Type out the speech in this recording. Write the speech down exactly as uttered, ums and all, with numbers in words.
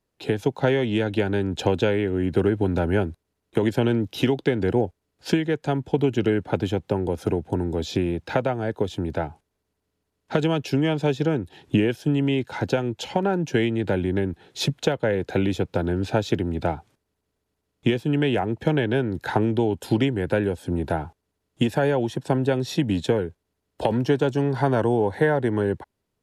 계속하여 이야기하는 저자의 의도를 본다면 여기서는 기록된 대로 슬개탄 포도주를 받으셨던 것으로 보는 것이 타당할 것입니다. 하지만 중요한 사실은 예수님이 가장 천한 죄인이 달리는 십자가에 달리셨다는 사실입니다. 예수님의 양편에는 강도 둘이 매달렸습니다. 이사야 오십삼 장 십이 절 범죄자 중 하나로 헤아림을